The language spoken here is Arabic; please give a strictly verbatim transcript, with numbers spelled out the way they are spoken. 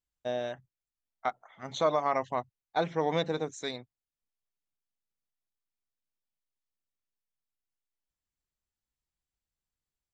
آه، ان شاء الله هعرفها. ألف وأربعمية وتلاتة وتسعين.